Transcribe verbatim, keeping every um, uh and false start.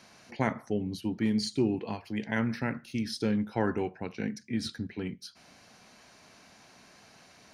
platforms will be installed after the Amtrak Keystone Corridor project is complete.